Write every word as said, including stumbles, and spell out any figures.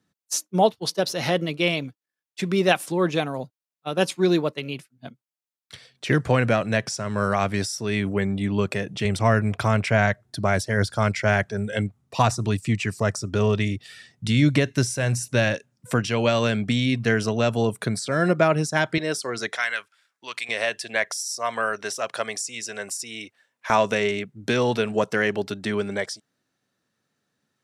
s- multiple steps ahead in a game to be that floor general. Uh, that's really what they need from him. To your point about next summer, obviously, when you look at James Harden contract, Tobias Harris contract, and, and possibly future flexibility, do you get the sense that for Joel Embiid, there's a level of concern about his happiness, or is it kind of looking ahead to next summer, this upcoming season, and see how they build and what they're able to do in the next year?